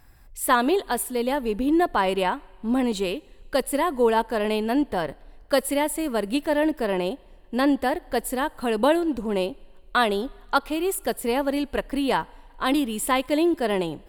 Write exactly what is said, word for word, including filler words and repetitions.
सामील असलेल्या विभिन्न पायऱ्या म्हणजे कचरा गोळा करणे नंतर कचऱ्याचे वर्गीकरण करणे नंतर कचरा खळबळून धुणे आणि अखेरीस कचऱ्यावरील प्रक्रिया आणि रिसायकलिंग करणे.